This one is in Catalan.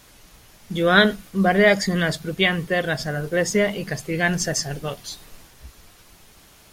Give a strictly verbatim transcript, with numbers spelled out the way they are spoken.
Joan va reaccionar expropiant terres a l'església i castigant sacerdots.